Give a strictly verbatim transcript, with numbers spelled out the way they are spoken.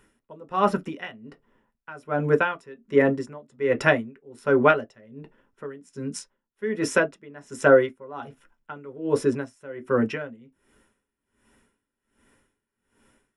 On the part of the end, as when without it the end is not to be attained, or so well attained, for instance, food is said to be necessary for life, and a horse is necessary for a journey,